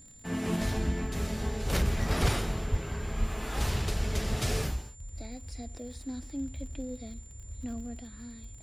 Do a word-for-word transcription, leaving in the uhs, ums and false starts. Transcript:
Dad said there's nothing to do then, nowhere to hide.